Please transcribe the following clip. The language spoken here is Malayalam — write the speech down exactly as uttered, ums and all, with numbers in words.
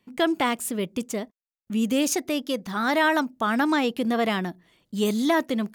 ഇൻകം ടാക്സ് വെട്ടിച്ച് വിദേശത്തേക്ക് ധാരാളം പണം അയക്കുന്നവരാണ് എല്ലാത്തിനും